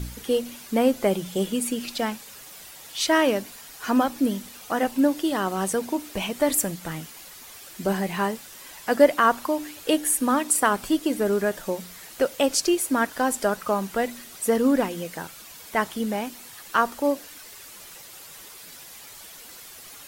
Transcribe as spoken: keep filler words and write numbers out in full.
के नए तरीके ही सीख जाएं। शायद हम अपनी और अपनों की आवाज़ों को बेहतर सुन पाएं। बहरहाल, अगर आपको एक स्मार्ट साथी की ज़रूरत हो तो H T Smartcast dot com पर ज़रूर आइएगा, ताकि मैं आपको